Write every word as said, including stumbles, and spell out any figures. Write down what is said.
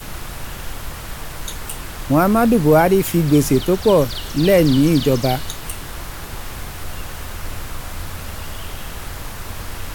Muhammadu Buhari fi gbèsè tó pọ̀ lẹ̀ ní ìjọba.